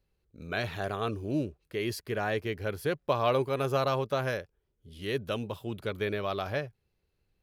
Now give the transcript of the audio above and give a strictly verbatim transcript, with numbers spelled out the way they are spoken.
میں حیران ہوں کہ اس کرایے کے گھر سے پہاڑوں کا نظارہ ہوتا ہے۔ یہ دم بخود کر دینے والا ہے!